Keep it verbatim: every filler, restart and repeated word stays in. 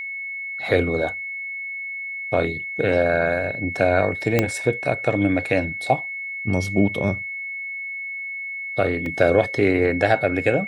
حلو ده. طيب آه، انت قلت لي انك سافرت اكتر من مكان، صح؟ مظبوط اه. طيب انت رحت دهب قبل كده؟